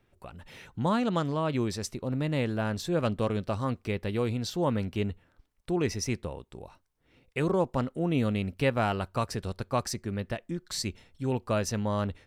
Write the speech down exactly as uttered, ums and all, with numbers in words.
Maailmanlaajuisesti on meneillään syöväntorjuntahankkeita, joihin Suomenkin tulisi sitoutua. Euroopan unionin keväällä kaksituhattakaksikymmentäyksi julkaisemaan